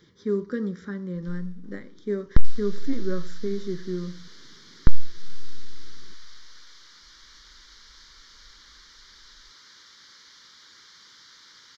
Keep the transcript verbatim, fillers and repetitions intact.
he will 跟你翻脸 one. Like he will he will flip your face with you.